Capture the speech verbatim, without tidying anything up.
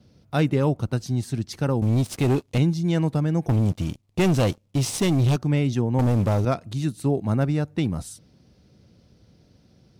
アイデアを形にする力を身につけるエンジニアのためのコミュニティ。現在、せんにひゃくめい以上のメンバーが技術を学び合っています。